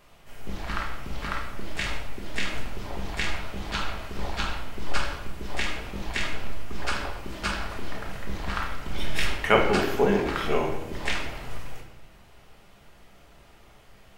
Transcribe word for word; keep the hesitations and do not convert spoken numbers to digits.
Couple of flings, so